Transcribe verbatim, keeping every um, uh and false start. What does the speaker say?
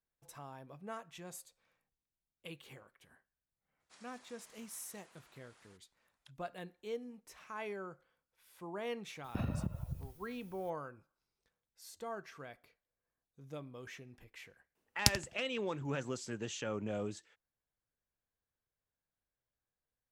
time of not just a character, not just a set of characters, but an entire franchise reborn. Star Trek, the motion picture. As anyone who has listened to this show knows,